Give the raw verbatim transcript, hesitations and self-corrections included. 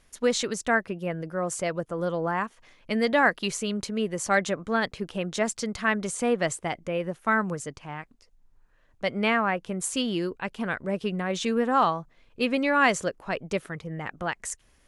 "Wish it was dark again," the girl said with a little laugh. "In the dark you seemed to me the Sergeant Blunt who came just in time to save us that day the farm was attacked. But now I can see you, I cannot recognize you at all. Even your eyes look quite different in that black skin."